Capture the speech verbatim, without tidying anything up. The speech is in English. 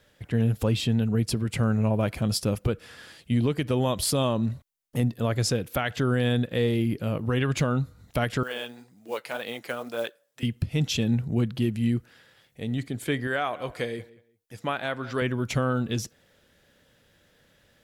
and inflation and rates of return and all that kind of stuff. But you look at the lump sum and, like I said, factor in a uh, rate of return, factor in what kind of income that the pension would give you. And you can figure out, okay, if my average rate of return is